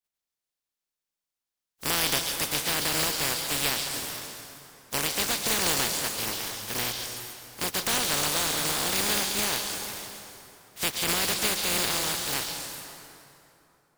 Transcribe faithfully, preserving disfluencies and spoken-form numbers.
Siksi maidot vietiin alas lähti.